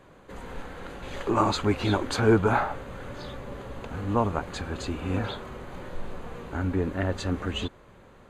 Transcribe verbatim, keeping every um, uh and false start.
last week in October. A lot of activity here. Ambient air temperature